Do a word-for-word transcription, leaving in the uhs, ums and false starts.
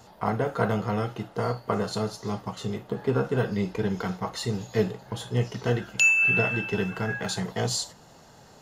ada kadang-kala kita pada saat setelah vaksin itu kita tidak dikirimkan vaksin, eh maksudnya kita di, tidak dikirimkan S M S